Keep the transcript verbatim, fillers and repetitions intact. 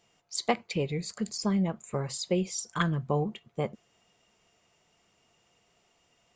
Spectators could sign up for a space on a boat that